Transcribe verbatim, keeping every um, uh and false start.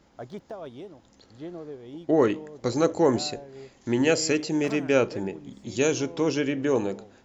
Aquí estaba lleno, lleno de vehículos. Ой, познакомься, меня с этими ребятами. Я же тоже ребенок.